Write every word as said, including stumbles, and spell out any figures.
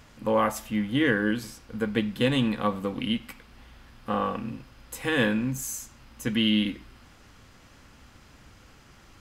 the last few years, the beginning of the week um, tends to be